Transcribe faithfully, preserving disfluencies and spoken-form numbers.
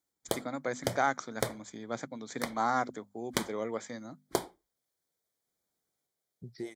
¿no? Parecen cápsulas, como si vas a conducir en Marte o Júpiter o algo así, ¿no? Sí,